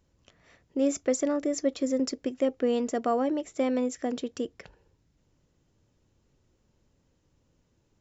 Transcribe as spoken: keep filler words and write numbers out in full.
These personalities were chosen to pick their brains about what makes them and this country tick.